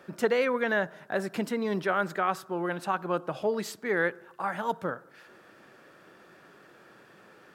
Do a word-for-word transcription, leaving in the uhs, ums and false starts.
Today we're going to, as we continue in John's Gospel, we're going to talk about the Holy Spirit, our helper.